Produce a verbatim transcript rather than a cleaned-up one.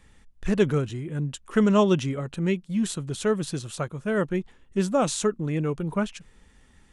Pedagogy and criminology are to make use of the services of psychotherapy is thus certainly an open question.